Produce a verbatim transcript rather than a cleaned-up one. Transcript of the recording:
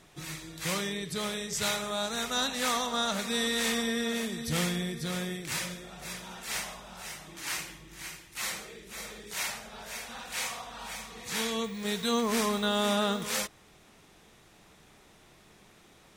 توی توی سرور من یا مهدی، توی توی خوب میدونم